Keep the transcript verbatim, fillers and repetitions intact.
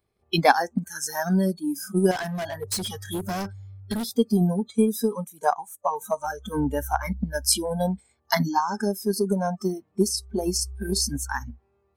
In der alten Kaserne, die früher einmal eine Psychiatrie war, richtet die Nothilfe- und Wiederaufbauverwaltung der Vereinten Nationen ein Lager für sogenannte Displaced Persons ein.